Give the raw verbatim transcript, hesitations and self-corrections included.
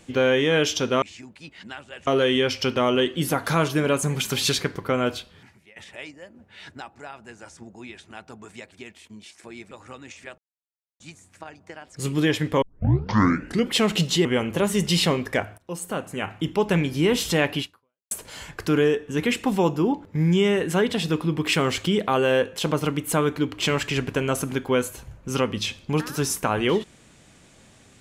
Idę jeszcze dalej, jeszcze dalej i za każdym razem muszę tą ścieżkę pokonać. Wiesz, Aiden, naprawdę zasługujesz na to, by wiecznić twojej ochrony świadectwa literackiego. Zbudujesz mi po... Klub książki dziewięć, teraz jest dziesiątka, ostatnia. I potem jeszcze jakiś quest, który z jakiegoś powodu nie zalicza się do klubu książki, ale trzeba zrobić cały klub książki, żeby ten następny quest zrobić. Może to coś z talią?